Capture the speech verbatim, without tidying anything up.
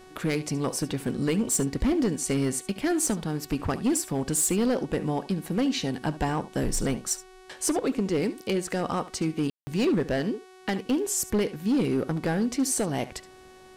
creating lots of different links and dependencies, it can sometimes be quite useful to see a little bit more information about those links. So what we can do is go up to the View ribbon, and in Split View, I'm going to select